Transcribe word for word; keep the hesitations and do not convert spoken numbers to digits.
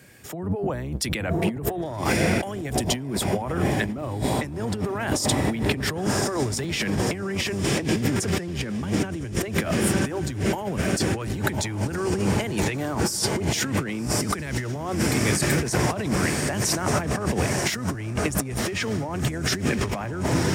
Affordable way to get a beautiful lawn. All you have to do is water and mow, and they'll do the rest. Weed control, fertilization, aeration, and even some things you might not even think of. They'll do all of it, while you could do literally anything else. With TruGreen, you can have your lawn looking as good as a putting green. That's not hyperbole. TruGreen is the official lawn care treatment provider